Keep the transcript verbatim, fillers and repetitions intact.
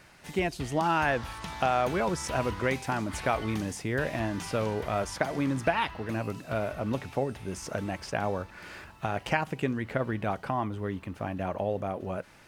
Answers Live. Uh, we always have a great time when Scott Wiemann is here, and so uh, Scott Wiemann's back. We're gonna have a. Uh, I'm looking forward to this uh, next hour. Uh, Catholic in Recovery dot com is where you can find out all about what